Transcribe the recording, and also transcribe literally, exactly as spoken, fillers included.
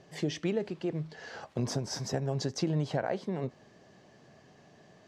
vier Spieler gegeben und sonst, sonst werden wir unsere Ziele nicht erreichen. Und